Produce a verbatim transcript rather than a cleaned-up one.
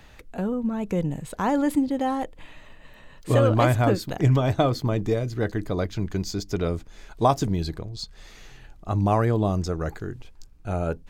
Oh my goodness. I listened to that. Well, so in my house, that. in my house, my dad's record collection consisted of lots of musicals, a Mario Lanza record, uh,